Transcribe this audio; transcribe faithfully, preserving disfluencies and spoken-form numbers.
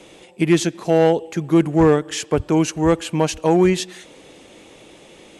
It is a call to good works, but those works must always